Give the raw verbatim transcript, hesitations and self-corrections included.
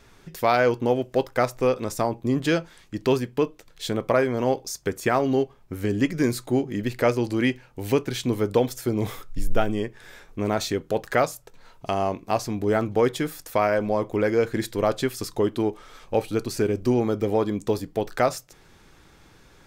Това е отново подкаста на Sound Ninja и този път ще направим едно специално великденско и бих казал дори вътрешноведомствено издание на нашия подкаст. А, аз съм Боян Бойчев, това е моя колега Христо Рачев, с който общо взето се редуваме да водим този подкаст.